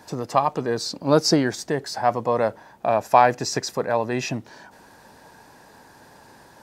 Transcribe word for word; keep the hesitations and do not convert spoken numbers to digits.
to the top of this. Let's say your sticks have about a, a five to six foot elevation.